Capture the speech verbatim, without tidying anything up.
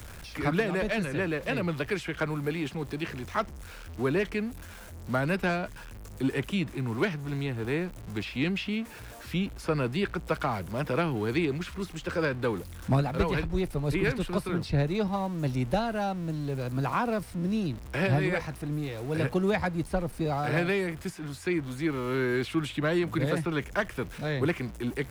لا لا انا لا لا انا ما نذكرش في قانون الماليه شنو التاريخ اللي تحط، ولكن معناتها الاكيد انه الواحد بالمية هذا باش يمشي في صناديق التقاعد، معناتها راهو هذه مش فلوس باش تاخذها الدوله. ما العباد يحبوا يفهموا اسكو تقص من شهريهم من الاداره من العرف منين؟ هذا واحد بالمية ولا كل واحد يتصرف في هذا؟ تسال السيد وزير الشؤون الاجتماعيه يمكن يفسر لك اكثر، ولكن